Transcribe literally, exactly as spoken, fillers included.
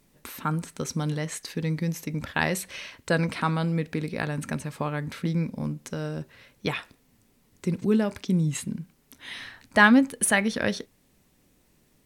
Pfand, das man lässt für den günstigen Preis, dann kann man mit Billig Airlines ganz hervorragend fliegen und äh, ja, den Urlaub genießen. Damit sage ich euch